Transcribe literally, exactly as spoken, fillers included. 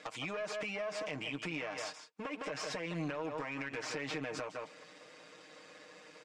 of U S P S and U P S. Make the same no-brainer decision as a